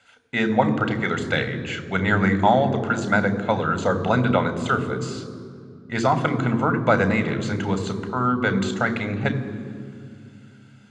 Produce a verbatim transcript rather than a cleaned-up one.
In one particular stage, when nearly all the prismatic colors are blended on its surface, is often converted by the natives into a superb and striking head